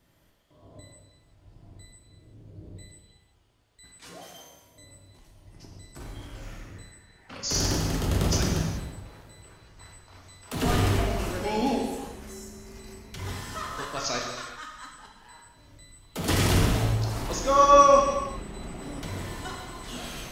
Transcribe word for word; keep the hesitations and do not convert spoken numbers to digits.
Left side. Let's go!